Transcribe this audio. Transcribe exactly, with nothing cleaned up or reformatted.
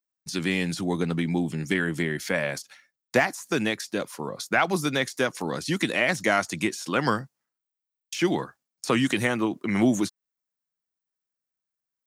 ends who are going to be moving very, very fast. That's the next step for us. That was the next step for us. You can ask guys to get slimmer, sure, so you can handle and move with